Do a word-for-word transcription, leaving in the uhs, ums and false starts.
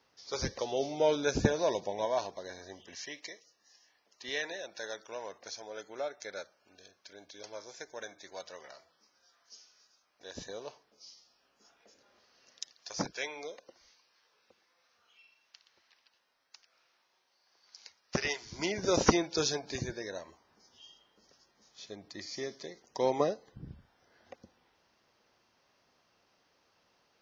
Entonces, como un mol de C O dos, lo pongo abajo para que se simplifique, tiene, antes calculamos el peso molecular, que era de treinta y dos más doce, cuarenta y cuatro gramos de C O dos. Entonces tengo tres mil doscientos ochenta y siete gramos. ochenta y siete,